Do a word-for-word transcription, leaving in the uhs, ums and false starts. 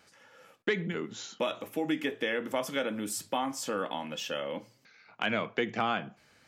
Big news. But before we get there, we've also got a new sponsor on the show. I know, big time.